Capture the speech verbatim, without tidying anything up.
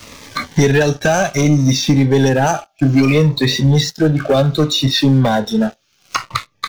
In realtà egli si rivelerà più violento e sinistro di quanto ci si immagina.